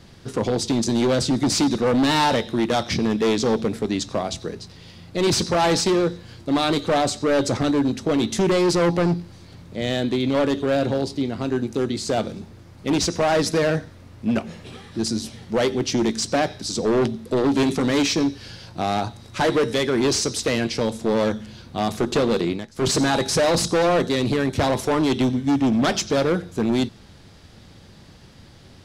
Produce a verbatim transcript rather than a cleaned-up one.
for Holsteins in the U S, you can see the dramatic reduction in days open for these crossbreds. Any surprise here? The Monty crossbred's one hundred twenty-two days open, and the Nordic Red Holstein one hundred thirty-seven. Any surprise there? No. This is right what you'd expect. This is old, old information. Uh, hybrid vigor is substantial for uh, fertility. Next, for somatic cell score, again, here in California, do, you do much better than we do.